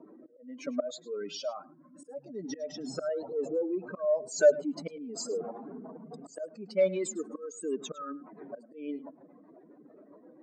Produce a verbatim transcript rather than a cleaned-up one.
an intramuscular shot. The second injection site is what we call subcutaneously. Subcutaneous refers to the term as being